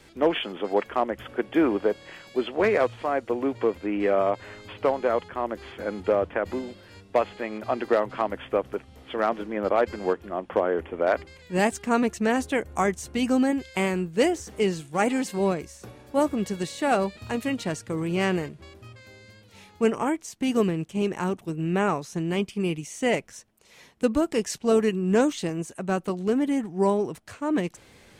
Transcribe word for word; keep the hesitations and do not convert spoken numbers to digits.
notions of what comics could do that was way outside the loop of the uh, stoned-out comics and uh, taboo-busting underground comic stuff that surrounded me and that I'd been working on prior to that. That's Comics Master Art Spiegelman, and this is Writer's Voice. Welcome to the show. I'm Francesca Rhiannon. When Art Spiegelman came out with Maus in nineteen eighty-six, the book exploded notions about the limited role of comics